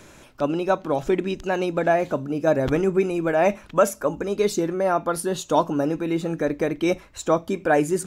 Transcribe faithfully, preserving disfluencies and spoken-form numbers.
company का profit भी इतना नहीं बढ़ा है, कंपनी का रेवेन्यू भी नहीं बढ़ा है, बस कंपनी के शेयर में यहाँ पर से स्टॉक मैनिपुलेशन कर करके स्टॉक की प्राइसेस